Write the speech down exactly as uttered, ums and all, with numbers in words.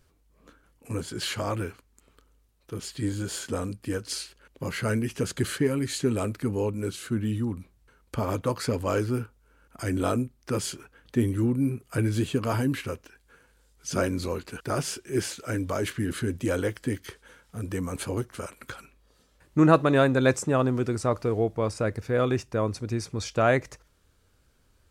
Und es ist schade, dass dieses Land jetzt wahrscheinlich das gefährlichste Land geworden ist für die Juden. Paradoxerweise ein Land, das den Juden eine sichere Heimstatt sein sollte. Das ist ein Beispiel für Dialektik, an dem man verrückt werden kann. Nun hat man ja in den letzten Jahren immer wieder gesagt, Europa sei gefährlich, der Antisemitismus steigt.